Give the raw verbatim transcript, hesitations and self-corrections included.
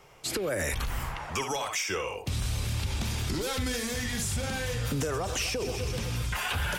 Questo è The Rock Show. Let me hear you say The Rock Show.